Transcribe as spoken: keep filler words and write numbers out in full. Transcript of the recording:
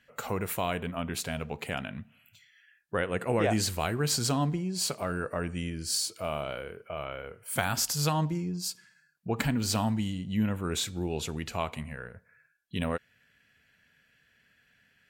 codified and understandable canon, right? Like, oh, are yeah. these virus zombies? Are are these uh, uh, fast zombies? What kind of zombie universe rules are we talking here? You know,